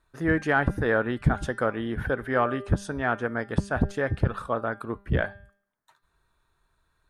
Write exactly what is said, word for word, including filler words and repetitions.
Defnyddiwyd iaith theori categori i ffurfioli cysyniadau megis setiau, cylchoedd a grwpiau.